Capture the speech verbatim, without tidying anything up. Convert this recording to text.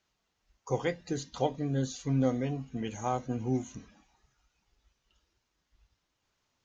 Korrektes trockenes Fundament mit harten Hufen.